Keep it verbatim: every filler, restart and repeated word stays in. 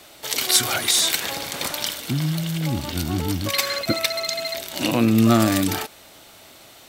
Zu heiß. Oh nein.